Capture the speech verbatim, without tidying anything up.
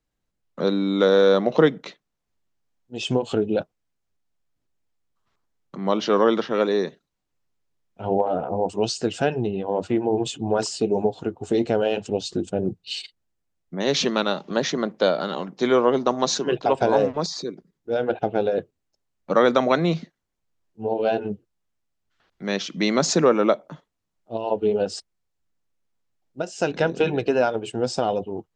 المخرج. مش مخرج، لا. امال الراجل ده شغال ايه؟ هو هو في الوسط الفني، هو في ممس- ممثل ومخرج، وفي ايه كمان في الوسط الفني. ماشي، ما انا ماشي، ما انت انا قلت لي الراجل ده ممثل، بيعمل قلت لك اه حفلات. ممثل. بيعمل حفلات. الراجل ده مغني؟ مغني. ماشي، بيمثل ولا لا؟ اه بيمثل. مثل كام فيلم كده يعني، مش بيمثل على طول.